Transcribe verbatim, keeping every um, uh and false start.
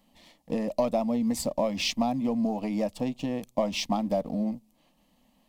آدمایی مثل آیشمن یا موقعیتایی که آیشمن در اون